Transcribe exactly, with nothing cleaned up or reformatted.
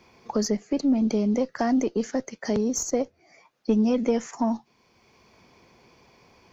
yakoze film ndende kandi ifatika yise Ligne de front